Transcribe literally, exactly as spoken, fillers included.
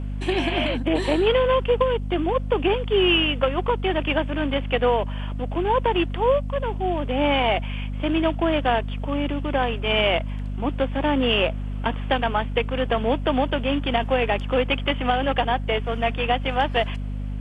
セミの鳴き声ってもっと元気が良かったような気がするんですけど、もうこの辺り遠くの方でセミの声が聞こえるぐらいで、もっとさらに暑さが増してくるともっともっと元気な声が聞こえてきてしまうのかなって、そんな気がします。